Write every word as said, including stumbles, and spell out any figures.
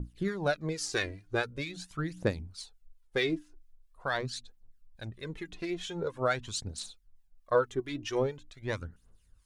Here let me say that these three things, faith, Christ, and imputation of righteousness, are to be joined together.